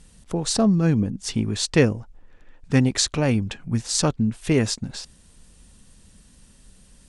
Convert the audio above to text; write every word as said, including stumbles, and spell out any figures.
For some moments he was still, then exclaimed with sudden fierceness,